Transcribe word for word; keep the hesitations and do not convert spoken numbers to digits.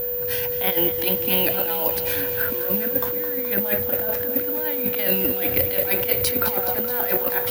and thinking about who I'm going to query and like what that's going to be like, and like if I get too caught up in that, I won't actually